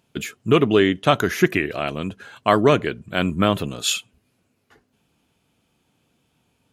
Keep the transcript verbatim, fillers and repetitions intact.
notably Takashiki Island, are rugged and mountainous.